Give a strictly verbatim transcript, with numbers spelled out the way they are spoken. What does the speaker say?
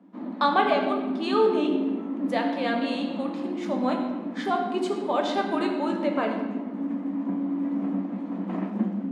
আমার এমন কেউ নেই যাকে আমি এই কঠিন সময় সবকিছু ভরসা করে বলতে পারি।